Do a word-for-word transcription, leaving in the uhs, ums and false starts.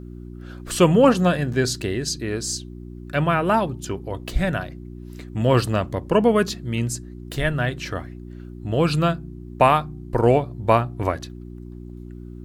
So можно in this case is am I allowed to or can I? Можно попробовать means can I try? Можно попробовать.